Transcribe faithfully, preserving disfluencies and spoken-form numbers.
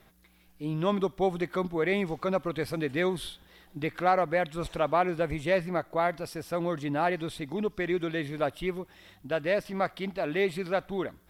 Em nome do povo de Camporém, invocando a proteção de Deus, declaro abertos os trabalhos da vigésima quarta sessão ordinária do segundo período legislativo da décima quinta legislatura.